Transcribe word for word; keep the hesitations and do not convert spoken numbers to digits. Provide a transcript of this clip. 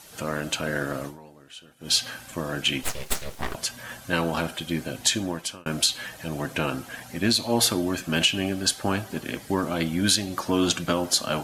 with our entire uh, roller surface for our G T. Now we'll have to do that two more times and we're done. It is also worth mentioning at this point that if were I using closed belts, I